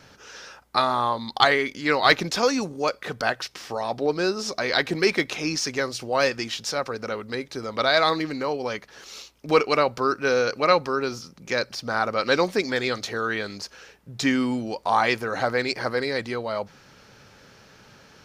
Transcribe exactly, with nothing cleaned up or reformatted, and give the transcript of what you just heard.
Um, I, you know, I can tell you what Quebec's problem is. I, I can make a case against why they should separate that I would make to them, but I don't even know, like, what what Alberta what Alberta gets mad about, and I don't think many Ontarians do either. Have any have any idea why Alberta